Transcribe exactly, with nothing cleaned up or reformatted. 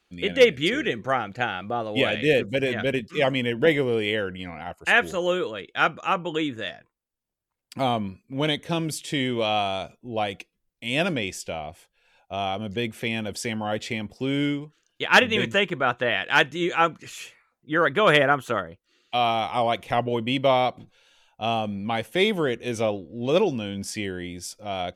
It debuted too. in prime time, by the way. Yeah, it did, but it, yeah. but it, I mean, it regularly aired, you know, after school. Absolutely, I I believe that. Um, when it comes to uh like anime stuff, uh, I'm a big fan of Samurai Champloo. Yeah, I didn't big, even think about that. I do. I'm. You're right. Go ahead. I'm sorry. Uh, I like Cowboy Bebop. Um, my favorite is a little known series uh